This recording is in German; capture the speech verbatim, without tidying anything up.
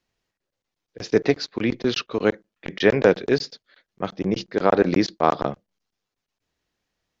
Dass der Text politisch korrekt gegendert ist, macht ihn nicht gerade lesbarer.